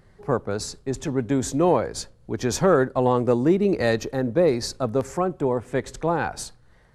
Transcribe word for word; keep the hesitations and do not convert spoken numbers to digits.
purpose is to reduce noise, which is heard along the leading edge and base of the front door fixed glass.